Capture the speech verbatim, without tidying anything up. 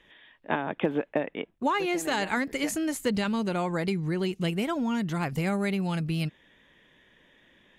Because uh, uh, why is that? Aren't isn't this the demo that already really like they don't want to drive? They already want to be in.